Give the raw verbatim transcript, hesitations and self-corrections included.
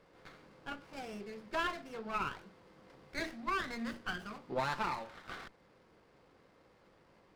Okay, there's got to be a Y. There's one in this puzzle. Wow.